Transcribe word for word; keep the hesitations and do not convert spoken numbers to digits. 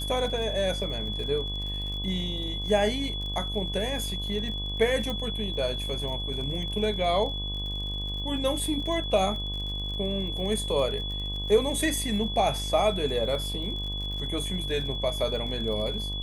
A história é essa mesmo, entendeu? E, e aí acontece que ele perde a oportunidade de fazer uma coisa muito legal por não se importar com, com a história. Eu não sei se no passado ele era assim, porque os filmes dele no passado eram melhores.